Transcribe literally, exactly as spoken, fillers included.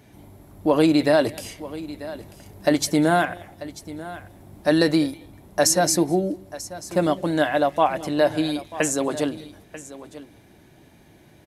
وغير ذلك. الاجتماع الذي أساسه كما قلنا على طاعة الله عز وجل.